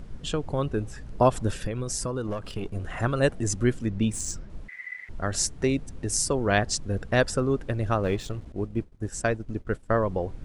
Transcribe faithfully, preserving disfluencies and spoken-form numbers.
Special content of the famous soliloquy in Hamlet is briefly this. Our state is so wretched that absolute annihilation would be decidedly preferable